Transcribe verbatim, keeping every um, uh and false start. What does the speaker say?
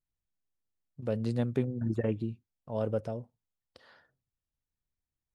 Bungee jumping मिल जाएगी। और बताओ।